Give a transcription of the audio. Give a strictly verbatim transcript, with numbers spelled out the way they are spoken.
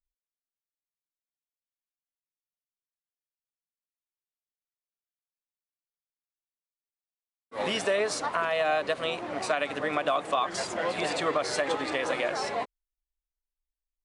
These days, I uh, definitely am excited I get to bring my dog Fox. Use the tour bus essential these days, I guess.